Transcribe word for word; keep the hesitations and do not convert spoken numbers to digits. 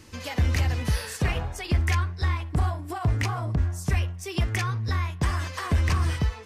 Get 'em, get 'em straight to your dump like whoa, whoa, whoa. Straight to your dump like ah, ah, ah.